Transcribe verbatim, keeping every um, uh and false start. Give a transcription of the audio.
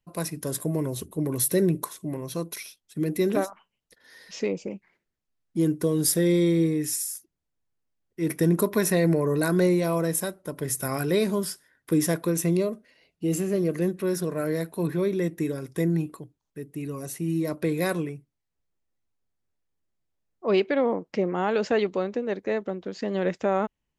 capacitados como, nos, como los técnicos, como nosotros, ¿sí me entiendes? Claro, sí, sí. Y entonces el técnico pues se demoró la media hora exacta, pues estaba lejos, pues y sacó el señor, y ese señor dentro de su rabia cogió y le tiró al técnico, le tiró así a pegarle. Oye, pero qué mal, o sea, yo puedo entender que de pronto el señor estaba